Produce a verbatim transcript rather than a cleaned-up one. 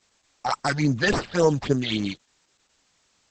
I mean, this film to me